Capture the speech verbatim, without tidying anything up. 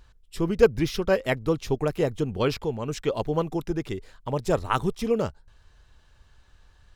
ছবিটার দৃশ্যটায় একদল ছোকরাকে একজন বয়স্ক মানুষকে অপমান করতে দেখে আমার যা রাগ হচ্ছিল না!